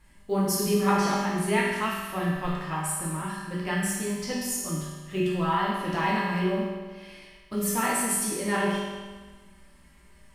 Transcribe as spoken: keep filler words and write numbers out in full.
Und zudem habe ich auch einen sehr kraftvollen Podcast gemacht mit ganz vielen Tipps und Ritualen für deine Heilung. Und zwar ist es die innere